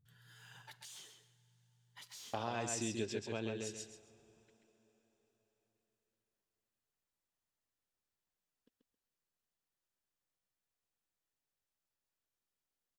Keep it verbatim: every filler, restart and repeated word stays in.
Ay, sí, yo sé cuál es.